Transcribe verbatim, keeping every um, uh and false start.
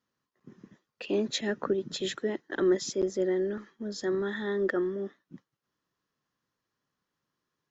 kenshi hakurikijwe amasezerano mpuzamahanga mu